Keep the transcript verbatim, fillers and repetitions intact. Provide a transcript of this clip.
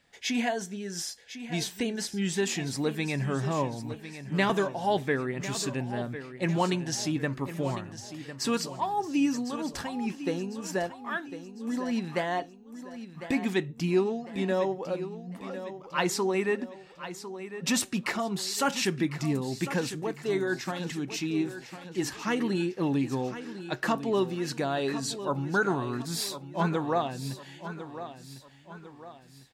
She has these she has these famous musicians living in her home. Now they're all very interested in them and wanting to see them perform. So it's all these little tiny things that aren't really that big of a deal, you know, uh, you know, isolated. Isolated just becomes such a big deal because what they are trying to achieve is highly illegal. A couple of these guys are murderers on the run. On the run. On the run.